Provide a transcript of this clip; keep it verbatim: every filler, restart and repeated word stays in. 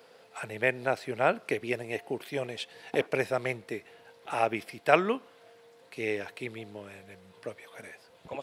a nivel nacional, que vienen excursiones expresamente a visitarlo, que aquí mismo en el propio Jerez.